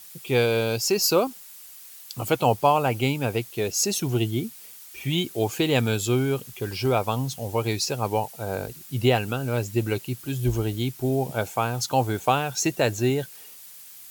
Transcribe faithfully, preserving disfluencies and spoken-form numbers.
Donc, euh, c'est ça. En fait, on part la game avec euh, six ouvriers. Puis, au fil et à mesure que le jeu avance, on va réussir à avoir, euh, idéalement, là, à se débloquer plus d'ouvriers pour euh, faire ce qu'on veut faire, c'est-à-dire